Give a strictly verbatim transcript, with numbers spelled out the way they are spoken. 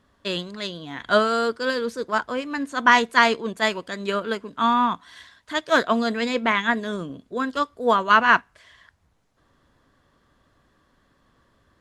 เองอะไรอย่างเงี้ยเออก็เลยรู้สึกว่าเอ้ยมันสบายใจอุ่นใจกว่ากันเยอะเลยคุณอ้อถ้าเกิดเอาเงินไว้ในแบงก์อ่ะหนึ่งอ้วนก็กลัวว่าแบบ